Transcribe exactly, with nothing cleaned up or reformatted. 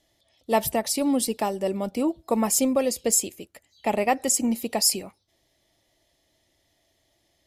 L'abstracció musical del motiu com a símbol específic, carregat de significació.